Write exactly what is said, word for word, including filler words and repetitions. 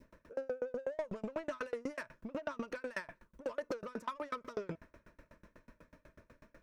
โอ้เหมือนมึงไม่นอนเลยเนี่ยมึงก็นอนเหมือนกันแหละกูบอกให้ตื่นตอนเช้าก็ไม่ยอมตื่น